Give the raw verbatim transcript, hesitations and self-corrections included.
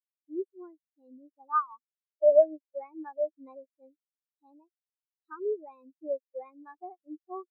these weren't candies at all. They were his grandmother's medicine. Tommy ran to his grandmother and told